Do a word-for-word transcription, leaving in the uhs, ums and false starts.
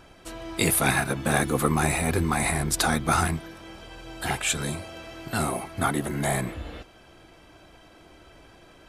If I had a bag over my head and my hands tied behind... Actually, no, not even then.